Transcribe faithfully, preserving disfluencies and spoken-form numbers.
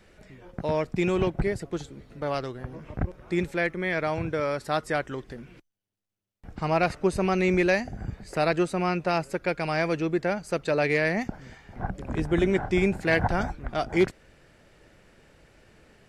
और तीनों लोग के सब कुछ बर्बाद हो गए हैं। तीन फ्लैट में अराउंड सात से आठ लोग थे। हमारा कुछ सामान नहीं मिला है, सारा जो सामान था आज तक का कमाया हुआ जो भी था सब चला गया है। इस बिल्डिंग में तीन फ्लैट था, एट